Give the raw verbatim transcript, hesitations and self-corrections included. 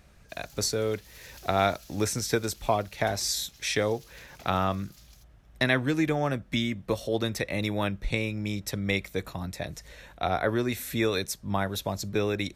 episode uh, listens to this podcast show. Um, and I really don't want to be beholden to anyone paying me to make the content. Uh, I really feel it's my responsibility